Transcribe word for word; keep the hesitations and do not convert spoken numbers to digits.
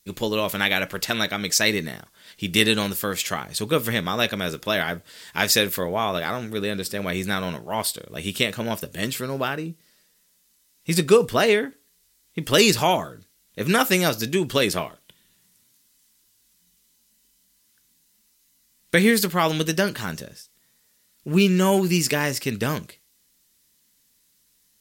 He'll pull it off, and I got to pretend like I'm excited now. He did it on the first try. So good for him. I like him as a player. I've I've said for a while, like, I don't really understand why he's not on a roster. Like, he can't come off the bench for nobody. He's a good player. He plays hard. If nothing else, the dude plays hard. But here's the problem with the dunk contest. We know these guys can dunk.